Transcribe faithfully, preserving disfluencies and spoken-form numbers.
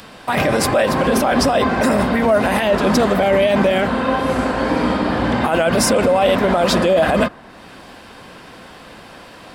Back in the split, but it sounds like we weren't ahead until the very end there. And I'm just so delighted we managed to do it. And